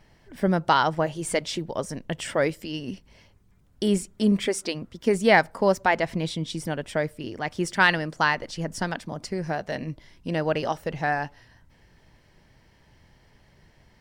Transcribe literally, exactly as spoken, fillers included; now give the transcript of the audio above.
from above where he said she wasn't a trophy is interesting because, yeah, of course, by definition, she's not a trophy. Like, he's trying to imply that she had so much more to her than, you know, what he offered her.